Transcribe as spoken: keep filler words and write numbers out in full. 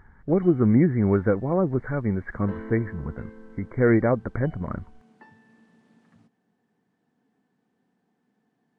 What was amusing was that while I was having this conversation with him, he carried out the pantomime.